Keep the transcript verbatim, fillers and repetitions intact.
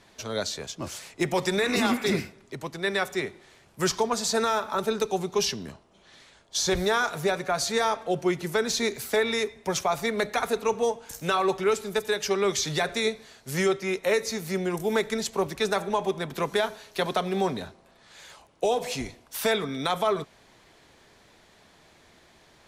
εργασίας. Υπό την έννοια αυτή, υπό την έννοια αυτή, βρισκόμαστε σε ένα, αν θέλετε, κομβικό σημείο. Σε μια διαδικασία όπου η κυβέρνηση θέλει, προσπαθεί με κάθε τρόπο να ολοκληρώσει την δεύτερη αξιολόγηση. Γιατί? Διότι έτσι δημιουργούμε εκείνες τις προοπτικές να βγούμε από την Επιτροπή και από τα μνημόνια. Όποιοι θέλουν να βάλουν